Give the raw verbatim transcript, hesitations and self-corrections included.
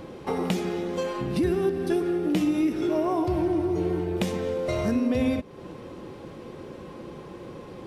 You took me home and made